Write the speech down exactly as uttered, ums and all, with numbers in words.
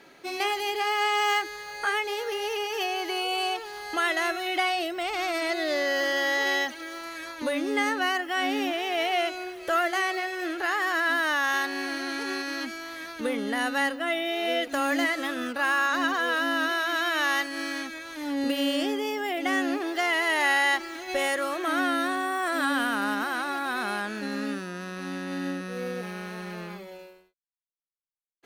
நெதிர அணிவீதி மளவிடை மேல் விண்ணவர்கள் தொழ நின்றான் விண்ணவர்கள் தொழ நின்றான் வீதி விடங்க பெருமான்.